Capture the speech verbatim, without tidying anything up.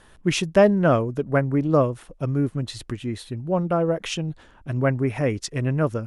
We should then know that when we love, a movement is produced in one direction, and when we hate, in another.